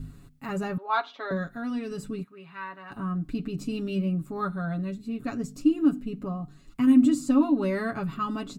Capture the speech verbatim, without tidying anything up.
as I've watched her earlier this week, we had a um, P P T meeting for her, and there's you've got this team of people, and I'm just so aware of how much